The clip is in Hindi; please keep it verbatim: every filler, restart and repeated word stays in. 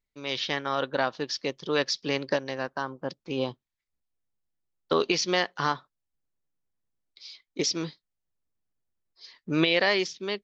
एनिमेशन और ग्राफिक्स के थ्रू एक्सप्लेन करने का काम करती है। तो इसमें हाँ, इसमें मेरा इसमें